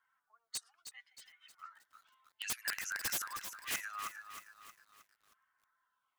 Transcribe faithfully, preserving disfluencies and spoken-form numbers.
Und nun bitte ich dich mal. Jasmin hat gesagt, das dauert ungefähr